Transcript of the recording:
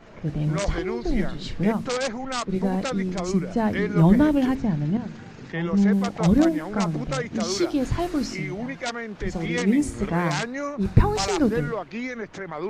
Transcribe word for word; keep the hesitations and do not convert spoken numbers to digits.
내용을 참고해 주시고요. 우리가 이 진짜 이 연합을 하지 않으면 너무 어려운 가운데 이 시기에 살고 있습니다. 그래서 우리 윈스가 이 평신도들